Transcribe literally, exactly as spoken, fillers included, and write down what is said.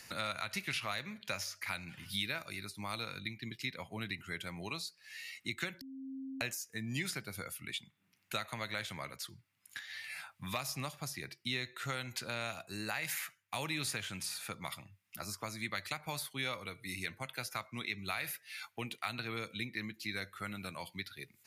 äh, Artikel schreiben. Das kann jeder, jedes normale LinkedIn-Mitglied, auch ohne den Creator-Modus. Ihr könnt als Newsletter veröffentlichen. Da kommen wir gleich nochmal dazu. Was noch passiert? Ihr könnt äh, Live-Audio-Sessions machen. Das ist quasi wie bei Clubhouse früher oder wie ihr hier einen Podcast habt, nur eben live und andere LinkedIn-Mitglieder können dann auch mitreden.